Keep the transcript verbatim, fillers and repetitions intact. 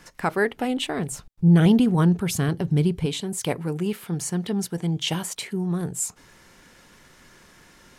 covered by insurance. ninety-one percent of MIDI patients get relief from symptoms within just two months.